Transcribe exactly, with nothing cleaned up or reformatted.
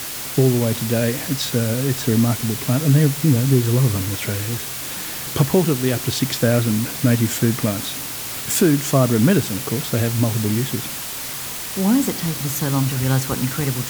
all the way today. It's uh, it's a remarkable plant, and there, you know, there's a lot of them in Australia. There's purportedly up to six thousand native food plants. Food, fibre and medicine, of course, they have multiple uses. Why has it taken us so long to realise what incredible